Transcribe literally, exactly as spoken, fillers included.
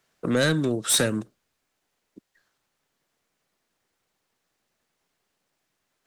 تمام وسام.